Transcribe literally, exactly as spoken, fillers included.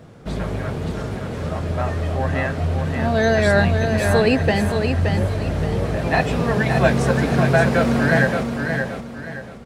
Beforehand, beforehand. Oh, there they are. Sleeping, sleeping, sleeping. Natural reflex as we come back up for air.